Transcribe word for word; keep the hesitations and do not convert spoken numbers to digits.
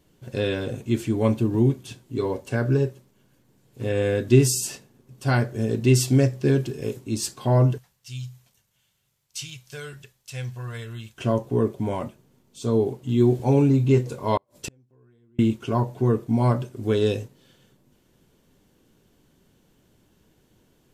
uh, if you want to root your tablet. Uh, this type, uh, this method uh, is called tethered temporary clockwork mod. So you only get a temporary clockwork mod where